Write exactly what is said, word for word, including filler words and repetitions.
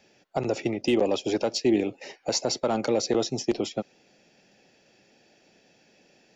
En definitiva, la societat civil està esperant que les seves institucions